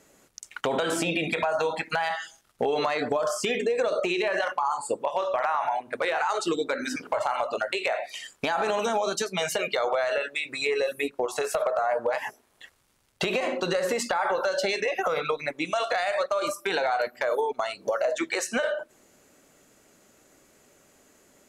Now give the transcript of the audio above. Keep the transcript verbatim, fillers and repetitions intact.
Total seat इनके पास देखो कितना है, ओ माय गॉड सीट देख रहे हो तेरह हजार पांच सौ, बहुत बड़ा अमाउंट है भाई, आराम से लोगों को एडमिशन परेशान मत होना, ठीक है। यहाँ पे इन्होंने बहुत अच्छे से मेंशन किया हुआ है, एलएलबी बीएलएलबी कोर्सेज सब बताया हुआ है, ठीक है। तो जैसे स्टार्ट होता है, अच्छा ये देख रहे हो इन लोग ने विमल का ऐड बताओ इस पे लगा रखा है, ओ माय गॉड एजुकेशनल